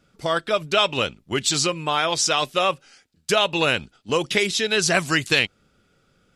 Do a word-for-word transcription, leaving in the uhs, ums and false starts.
Park of Dublin, which is a mile south of Dublin. Location is everything.